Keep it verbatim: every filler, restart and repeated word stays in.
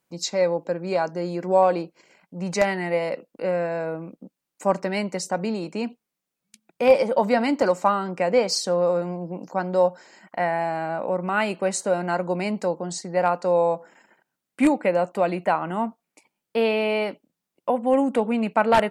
dicevo, per via dei ruoli di genere eh, fortemente stabiliti. E ovviamente lo fa anche adesso, quando eh, ormai questo è un argomento considerato più che d'attualità, no? E ho voluto quindi parlare